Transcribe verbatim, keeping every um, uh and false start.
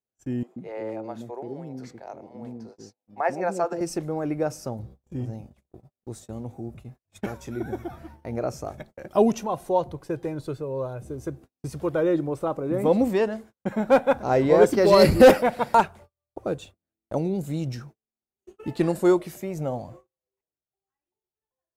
Sim. É, mas foram muitos, cara, muitos. O mais engraçado é receber uma ligação. Assim, tipo, Luciano Huck está te ligando. É engraçado. A última foto que você tem no seu celular, você, você, você se importaria de mostrar pra gente? Vamos ver, né? Aí é que a pode. gente... ah, pode. É um vídeo. E que não foi eu que fiz, não.